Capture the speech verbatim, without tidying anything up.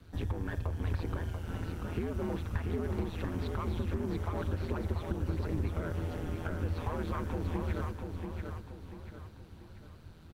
Map of Mexico. Here the most accurate instruments constantly record the slightest movements in the Earth, and this horizontal feature